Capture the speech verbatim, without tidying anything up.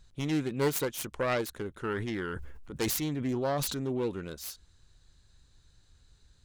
He knew that no such surprise could occur here, but they seemed to be lost in the wilderness.